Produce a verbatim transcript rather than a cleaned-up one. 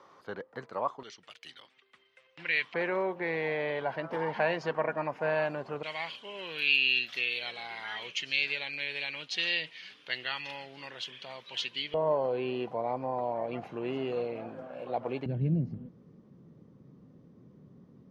hacer el trabajo de su partido. Hombre, espero que la gente de Jaén sepa reconocer nuestro trabajo y que a las ocho y media, a las nueve de la noche tengamos unos resultados positivos y podamos influir en, en la política jienense.